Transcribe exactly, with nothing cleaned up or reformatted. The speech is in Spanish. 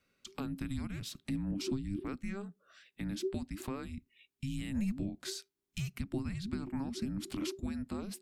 anteriores en Musoy Irratia, en Spotify y en iVoox, y que podéis vernos en nuestras cuentas